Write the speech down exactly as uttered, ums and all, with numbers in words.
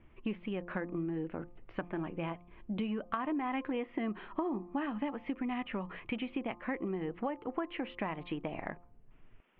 you see a curtain move or something like that, do you automatically assume, oh, wow, that was supernatural? Did you see that curtain move? What What's your strategy there?